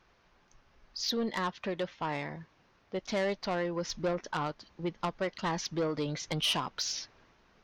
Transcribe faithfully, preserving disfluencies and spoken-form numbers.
Soon after the fire, the territory was built out with upper-class buildings and shops.